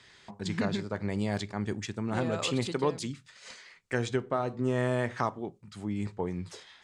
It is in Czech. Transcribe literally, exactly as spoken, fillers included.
říká, že to tak není a říkám, že už je to mnohem jo, lepší, než to bylo dřív. Každopádně chápu tvůj point.